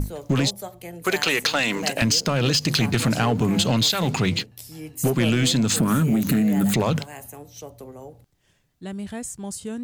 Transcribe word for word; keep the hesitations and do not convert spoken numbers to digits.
released critically acclaimed and stylistically different albums on Saddle Creek. What We Lose in the Fire, We Gain in the Flood. La mairesse mentionne